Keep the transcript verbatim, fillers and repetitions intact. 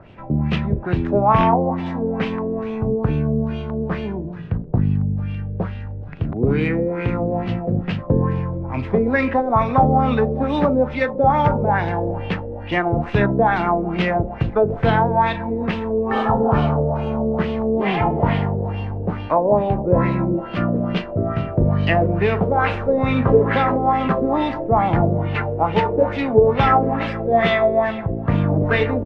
I'm feeling kinda lonely too, and if you don't mind, can I sit down here beside you? Oh, baby. And if I seem to come on too strong, I hope that you will understand when I say this